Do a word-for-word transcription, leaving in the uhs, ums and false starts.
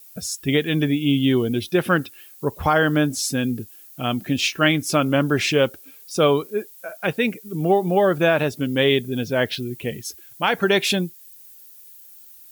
to get into the E U, and there's different requirements and um, constraints on membership. So I think more more of that has been made than is actually the case. My prediction,